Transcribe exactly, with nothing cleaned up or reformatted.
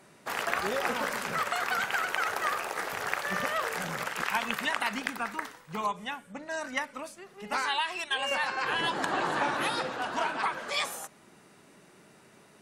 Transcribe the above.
Harusnya tadi kita tuh jawabnya bener ya, terus kita salahin alasan. Kurang praktis.